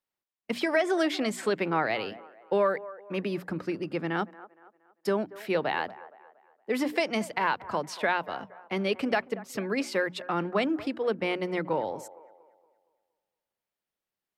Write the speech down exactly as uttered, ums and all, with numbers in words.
If your resolution is slipping already, or maybe you've completely given up, don't feel bad. There's a fitness app called Strava, and they conducted some research on when people abandon their goals.